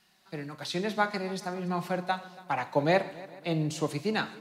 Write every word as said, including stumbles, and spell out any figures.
pero en ocasiones va a querer esta misma oferta para comer en su oficina.